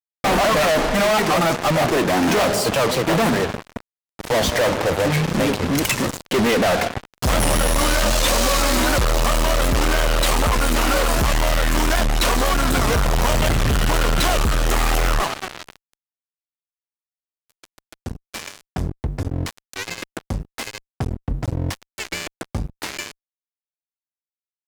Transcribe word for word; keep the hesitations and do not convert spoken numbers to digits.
Okay, you know what? I'm gonna, I'm gonna put it down. Drugs. The drugs are done. Plus drug prevention. Thank you. Give me a nut.